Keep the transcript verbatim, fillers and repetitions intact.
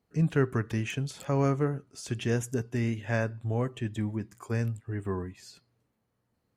Interpretations, however, suggest that they had more to do with clan rivalries.